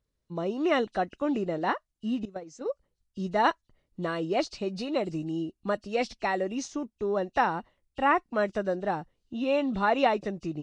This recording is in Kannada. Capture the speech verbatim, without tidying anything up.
ಮೈಮೇಲೆ ಅಲ್ಲಿ ಕಟ್ಕೊಂಡಿನಲ್ಲ ಈ ಡಿವೈಸು, ಇದ ನಾ ಎಷ್ಟ್ ಹೆಜ್ಜಿ ನಡ್ದೀನಿ ಮತ್ ಎಷ್ಟ್ ಕ್ಯಾಲೋರಿ ಸುಟ್ಟು ಅಂತ ಟ್ರ್ಯಾಕ್ ಮಾಡ್ತದಂದ್ರ ಏನ್ ಭಾರಿ ಆಯ್ತಂತೀನಿ.